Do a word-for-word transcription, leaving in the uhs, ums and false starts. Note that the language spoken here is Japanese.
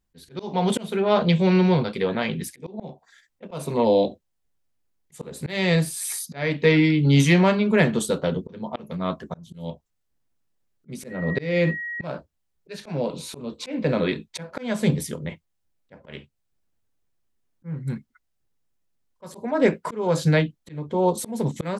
ですけど、まあもちろんそれは日本のものだけではないんですけども、やっぱその、そうですね、だいたいにじゅうまん人ぐらいの都市だったらどこでもあるかなって感じの店なので、まあ、で、しかもそのチェーン店なので若干安いんですよね。やっぱり。うんうん。まあそこまで苦労はしないっていうのと、そもそもフラン